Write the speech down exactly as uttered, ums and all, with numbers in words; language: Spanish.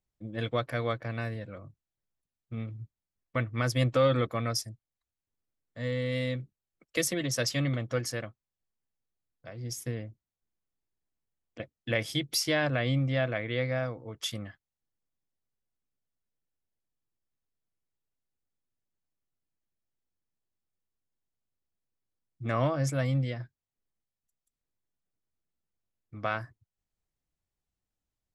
El Waka Waka nadie lo... mm, bueno, más bien todos lo conocen. Eh, ¿qué civilización inventó el cero? Ahí este, la, la egipcia, la india, la griega o, o China. No, es la India. Va.